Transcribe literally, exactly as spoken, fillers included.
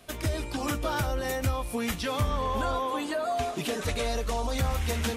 Que el culpable no fui yo, no fui yo. ¿Y quién te quiere como yo? ¿Quién te